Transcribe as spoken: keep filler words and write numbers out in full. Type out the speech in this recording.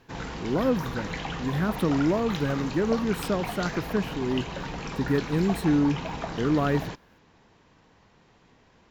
Love them. You have to love them and give of yourself sacrificially to get into their life